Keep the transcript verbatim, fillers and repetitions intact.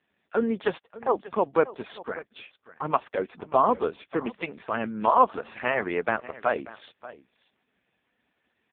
only just felt cobweb to scratch. I must go to the barber's, for methinks I am marvellous hairy about the face.